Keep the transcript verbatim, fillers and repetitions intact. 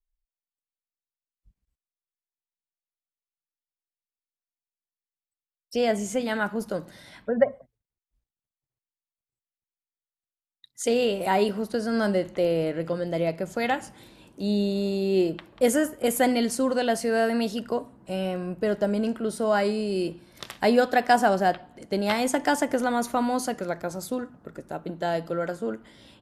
Sí, así se llama justo. Pues de- sí, ahí justo es en donde te recomendaría que fueras. Y esa es, está en el sur de la Ciudad de México, em, pero también incluso hay, hay otra casa, o sea, tenía esa casa que es la más famosa, que es la Casa Azul, porque está pintada de color azul.